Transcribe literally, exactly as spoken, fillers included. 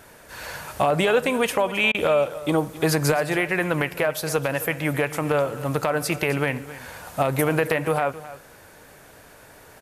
Uh, the other thing which probably uh, you know is exaggerated in the mid caps is the benefit you get from the from the currency tailwind, uh, given they tend to have